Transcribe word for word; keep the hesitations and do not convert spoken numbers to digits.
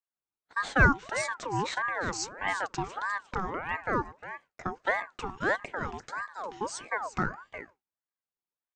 So, the situation is relatively tolerable compared to accurate analysis here below.